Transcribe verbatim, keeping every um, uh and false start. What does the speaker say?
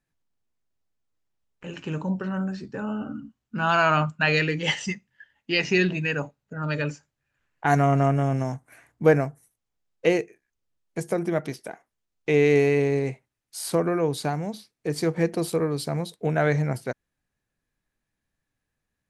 El que lo compra no lo necesitaba. No, no, no, nada que le iba a decir. Iba a decir el dinero, pero no me calza. Ah, no, no, no, no. Bueno, eh, esta última pista. Eh, solo lo usamos, ese objeto solo lo usamos una vez en nuestra